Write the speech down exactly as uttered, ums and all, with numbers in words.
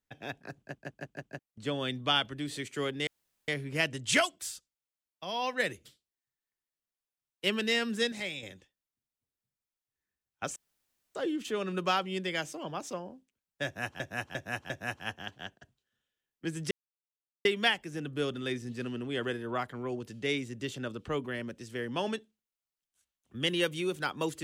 Joined by producer extraordinaire who had the jokes already. M and M's in hand. I saw you showing him the Bobby. You didn't think I saw him. I saw him. Mister J. J. Mack is in the building, ladies and gentlemen, and we are ready to rock and roll with today's edition of the program at this very moment. Many of you, if not most